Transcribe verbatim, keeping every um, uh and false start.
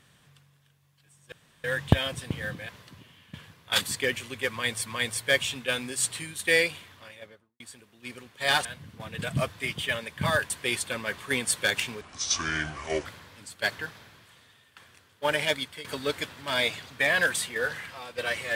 This is Eric Johnson here, man. I'm scheduled to get my, my inspection done this Tuesday. I have every reason to believe it'll pass. I wanted to update you on the car. It's based on my pre-inspection with the same help inspector. I want to have you take a look at my banners here uh, that I had